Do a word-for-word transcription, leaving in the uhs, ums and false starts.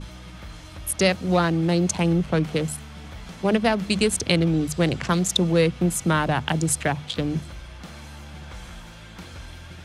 Step one, maintain focus. One of our biggest enemies when it comes to working smarter are distractions.